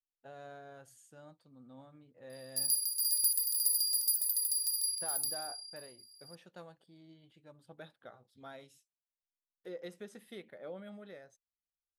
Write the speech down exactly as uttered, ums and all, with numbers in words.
Ah, santo no nome. É... Tá, me dá. Pera aí. Eu vou chutar um aqui, digamos, Roberto Carlos, mas é, especifica, é homem ou mulher?